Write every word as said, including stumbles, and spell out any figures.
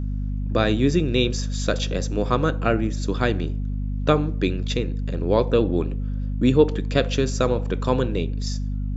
By using names such as Mohammad Arif Suhaimi, Thum Ping Tjin and Walter Woon, we hope to capture some of the common names.